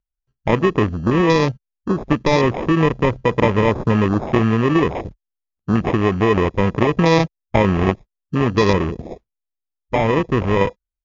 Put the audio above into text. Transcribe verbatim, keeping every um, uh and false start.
Одетая в белое, испыталась сумерка под прозрачными весенними лесом. Ничего более конкретного о ней не говорилось. Поэты же